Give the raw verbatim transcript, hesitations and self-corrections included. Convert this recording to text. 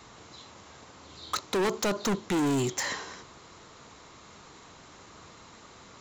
кто то тупеет